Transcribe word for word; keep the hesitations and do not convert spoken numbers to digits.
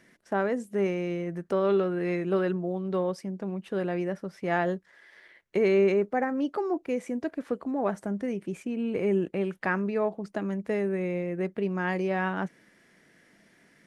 ¿sabes? De, de todo lo de lo del mundo, siento mucho de la vida social. Eh, para mí como que siento que fue como bastante difícil el, el cambio justamente de, de primaria